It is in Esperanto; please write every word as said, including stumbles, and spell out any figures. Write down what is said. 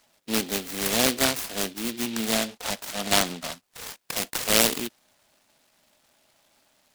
Mi deziregas revivi mian patronlandon, kaj krei